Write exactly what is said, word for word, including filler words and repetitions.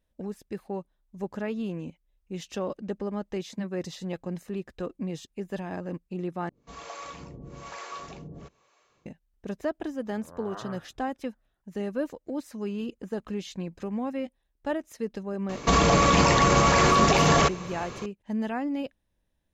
успіху в Україні і що дипломатичне вирішення конфлікту між Ізраїлем і Ліваном. Про це президент Сполучених Штатів заявив у своїй заключній промові перед світовими сімдесят дев'ятій Генеральній